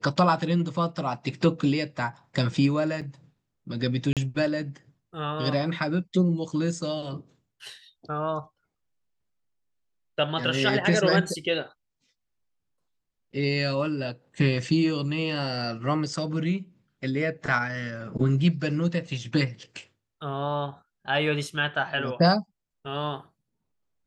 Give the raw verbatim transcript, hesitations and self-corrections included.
كانت طالعه ترند فتره على التيك توك، اللي هي بتاع كان في ولد ما جابتوش بلد غير اه. عين حبيبته المخلصه. اه طب ما ترشح يعني لي حاجه تسمع انت رومانسي كده. ايه؟ اقول لك في اغنيه رامي صبري اللي هي بتاع ونجيب بنوته تشبهك. اه ايوه دي سمعتها حلوه. سمعتها؟ اه